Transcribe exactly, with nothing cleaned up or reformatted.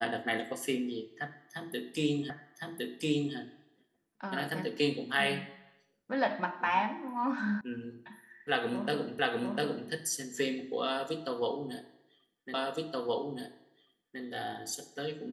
Và đợt này là có phim gì Thám Thám Tử Kiên hả? Thám Tử Kiên hả? Ờ, Thám Tử Kiên cũng hay. Với Lật Mặt Tám đúng không? Ừ. Là cũng tớ cũng là cũng tớ cũng thích xem phim của Victor Vũ nữa. Nên, Victor Vũ nữa. Nên là sắp tới cũng